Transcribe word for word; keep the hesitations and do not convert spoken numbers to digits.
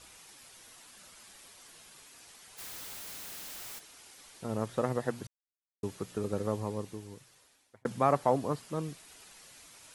انا بصراحة بحب السباحة وكنت بجربها برضو. بحب اعرف اعوم اصلا.